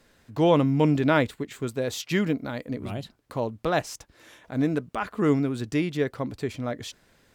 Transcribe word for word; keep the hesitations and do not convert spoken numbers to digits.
go on a Monday night, which was their student night, and it was right. called Blessed. And in the back room, there was a D J competition, like a